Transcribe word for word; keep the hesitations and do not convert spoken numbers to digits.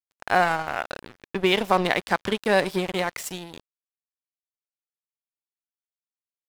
uh, weer van ja, ik ga prikken, geen reactie.